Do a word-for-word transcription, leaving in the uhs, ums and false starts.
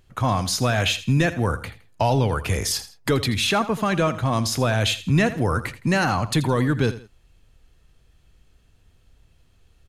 com slash network, all lowercase. Go to shopify.com slash network now to grow your business.